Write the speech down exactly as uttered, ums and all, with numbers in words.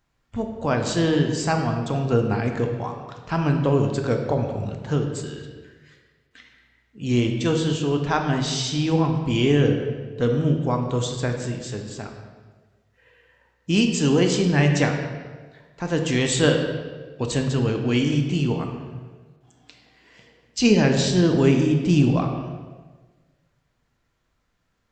不管是三王中的哪一个王，他们都有这个共同的特质，也就是说，他们希望别人的目光都是在自己身上。以紫微星来讲，他的角色我称之为唯一帝王。既然是唯一帝王，